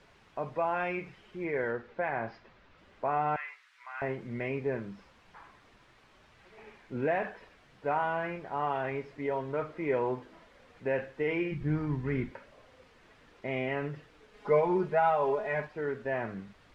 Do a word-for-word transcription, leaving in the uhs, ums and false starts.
Abide here fast by my maidens. Let thine eyes be on the field that they do reap, and go thou after them.